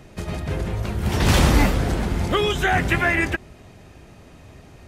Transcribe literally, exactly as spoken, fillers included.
Who's activated the